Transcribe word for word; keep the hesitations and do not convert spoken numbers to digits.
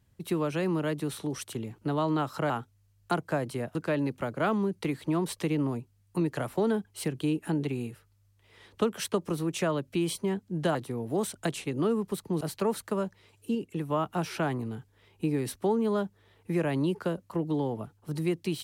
Уважаемые радиослушатели, на волнах ра Аркадия музыкальной программы «Тряхнем стариной». У микрофона Сергей Андреев. Только что прозвучала песня «Радиовоз», очередной выпуск Островского и Льва Ашанина. Ее исполнила Вероника Круглова. В две тысячи